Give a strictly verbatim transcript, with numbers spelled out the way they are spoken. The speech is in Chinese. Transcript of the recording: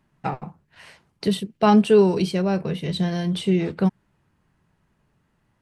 就是帮助一些外国学生去更